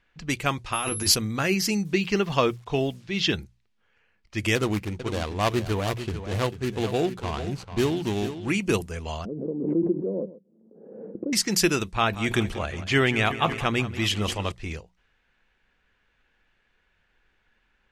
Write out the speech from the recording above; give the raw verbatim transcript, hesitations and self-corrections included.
to become part of this amazing beacon of hope called Vision. Together we can put our love into action to help people of all kinds build or rebuild their lives from the truth of God. Please consider the part you can play during our upcoming Vision-a-thon appeal.